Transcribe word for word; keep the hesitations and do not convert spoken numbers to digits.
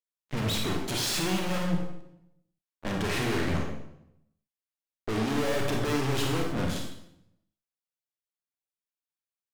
him speak, to see him and to hear him. For you are to be his witness.